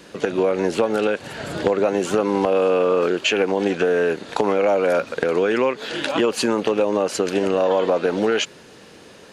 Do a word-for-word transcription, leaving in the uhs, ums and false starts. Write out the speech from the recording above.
În zonele organizăm uh, ceremonii de comemorare a eroilor. Eu țin întotdeauna să vin la Oarba de Mureș.